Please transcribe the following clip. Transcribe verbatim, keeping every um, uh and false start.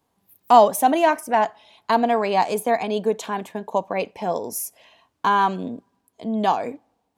Oh, somebody asked about amenorrhea. Is there any good time to incorporate pills? Um, no.